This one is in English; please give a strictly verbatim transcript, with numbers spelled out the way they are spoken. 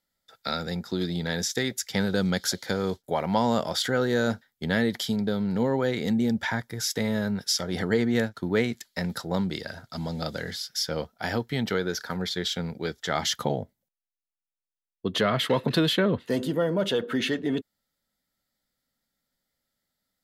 Uh, they include the United States, Canada, Mexico, Guatemala, Australia, United Kingdom, Norway, India, Pakistan, Saudi Arabia, Kuwait, and Colombia, among others. So I hope you enjoy this conversation with Josh Cole. Well, Josh, welcome to the show. Thank you very much. I appreciate the invitation.